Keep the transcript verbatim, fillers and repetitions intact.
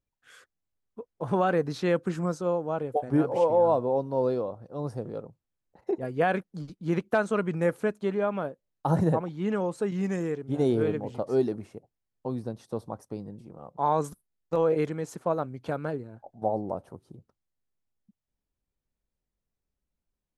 O var ya, dişe yapışması, o var ya, O, bir, fena o, bir şey o ya. abi onun olayı o. Onu seviyorum. Ya yer yedikten sonra bir nefret geliyor ama Aynen. ama yine olsa yine yerim Yine yani. yerim Öyle bir o ta cips. öyle bir şey. O yüzden Cheetos Max peynirciyim abi. Ağızda o erimesi falan mükemmel ya. Vallahi çok iyi.